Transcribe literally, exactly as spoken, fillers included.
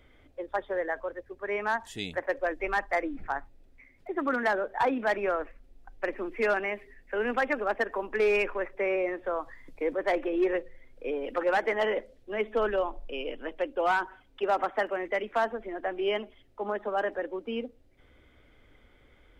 el fallo de la Corte Suprema sí. respecto al tema tarifas. Eso por un lado, hay varias presunciones sobre un fallo que va a ser complejo, extenso, que después hay que ir, eh, porque va a tener, no es solo eh, respecto a qué va a pasar con el tarifazo, sino también cómo eso va a repercutir